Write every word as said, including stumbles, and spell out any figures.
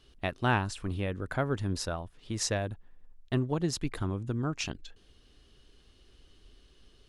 At last, when he had recovered himself, he said, "And what is become of the merchant?"